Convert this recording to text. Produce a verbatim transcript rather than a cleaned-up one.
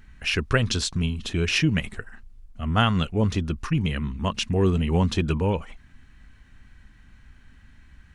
She apprenticed me to a shoemaker, a man that wanted the premium much more than he wanted the boy.